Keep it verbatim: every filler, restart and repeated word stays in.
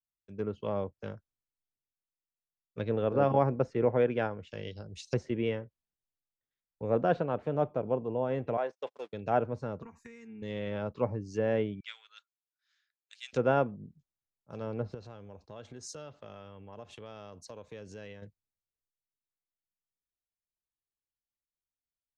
اديله سواقة وبتاع. لكن الغردقة هو واحد بس يروح ويرجع، مش هي... مش هتحس بيه يعني. والغردقة عشان عارفين أكتر برضه، اللي هو إيه، أنت لو عايز تخرج أنت عارف مثلا هتروح فين، إيه، هتروح إزاي الجو ده. لكن أنت ده ب- أنا نفسي مثلا ما رحتهاش لسه، فما أعرفش بقى أتصرف فيها إزاي يعني.